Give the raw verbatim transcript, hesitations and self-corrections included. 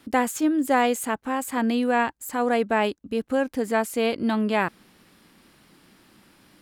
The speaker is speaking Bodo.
दासिम जाय साफा सानैवा सावरायबाय बेफोर थोजासे नंया.